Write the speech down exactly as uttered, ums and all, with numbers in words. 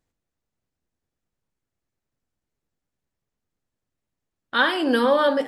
Ay, no, a mí,